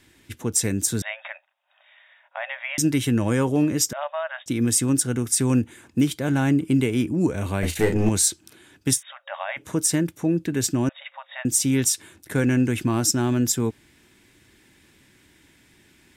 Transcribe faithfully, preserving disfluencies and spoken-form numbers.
Prozent zu senken. Eine wesentliche Neuerung ist aber, dass die Emissionsreduktion nicht allein in der E U erreicht werden muss. Bis zu drei Prozentpunkte des neunzig Prozent Ziels können durch Maßnahmen zur